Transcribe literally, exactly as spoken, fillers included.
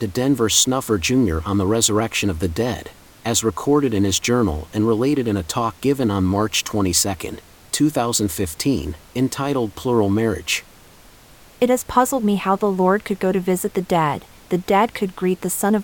to Denver Snuffer Junior on the resurrection of the dead, as recorded in his journal and related in a talk given on March twenty-second, two thousand fifteen, entitled Plural Marriage. It has puzzled me how the Lord could go to visit the dead, the dead could greet the Son of